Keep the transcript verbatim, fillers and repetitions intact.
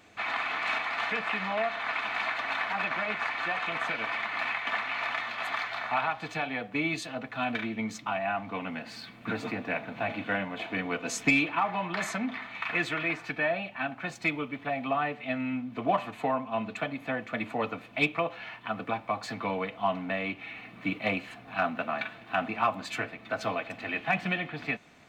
Christian Moore and the great Declan Siddle. I have to tell you, these are the kind of evenings I am going to miss. Christy and Declan, thank you very much for being with us. The album Listen is released today, and Christy will be playing live in the Waterford Forum on the twenty-third, twenty-fourth of April, and the Black Box in Galway on May the eighth and the ninth. And the album is terrific. That's all I can tell you. Thanks a million, Christy.